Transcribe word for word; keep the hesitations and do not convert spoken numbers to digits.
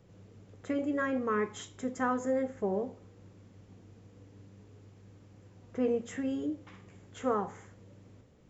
twenty-nine March two thousand four, twenty-three twelve